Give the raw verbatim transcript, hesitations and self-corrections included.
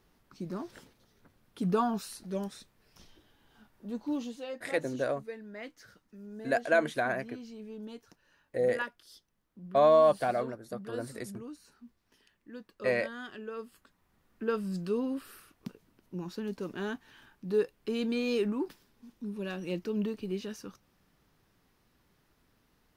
qui danse. Qui danse, danse. Du coup, je savais pas si je pouvais le mettre, mais لا لا مش العناكب. je vais mettre Black Blues. اه بتاع العملة بالظبط وده نسيت اسمه. Le tome un, Love Love Dove. Bon, c'est le tome un de Aimé Lou. Voilà, il y a le tome deux qui est déjà sorti.